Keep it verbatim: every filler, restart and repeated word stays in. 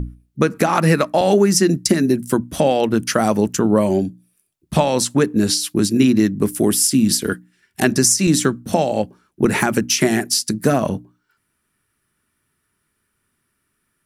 But God had always intended for Paul to travel to Rome. Paul's witness was needed before Caesar, and to Caesar, Paul would have a chance to go.